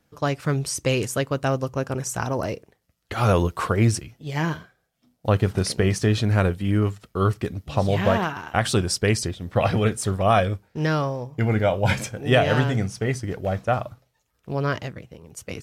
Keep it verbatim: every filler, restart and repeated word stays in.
look like from space, like what that would look like on a satellite. God, that would look crazy. Yeah. Like if the space station had a view of Earth getting pummeled, yeah. like actually the space station probably wouldn't survive. No. It would have got wiped out. Yeah, yeah, everything in space would get wiped out. Well, not everything in space.